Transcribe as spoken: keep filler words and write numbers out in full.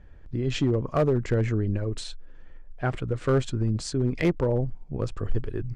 The issue of other Treasury notes after the first of the ensuing April was prohibited.